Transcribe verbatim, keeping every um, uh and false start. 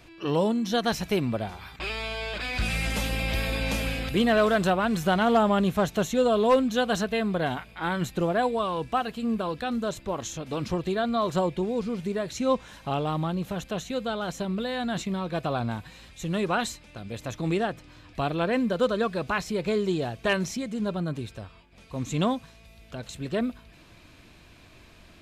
l'onze de setembre. Vine a veure'ns abans d'anar a la manifestació de l'onze de setembre. Ens trobareu al pàrquing del Camp d'Esports, d'on sortiran els autobusos direcció a la manifestació de l'Assemblea Nacional Catalana. Si no hi vas, també estàs convidat. Parlarem de tot allò que passi aquell dia, tant si ets independentista com si no, t'expliquem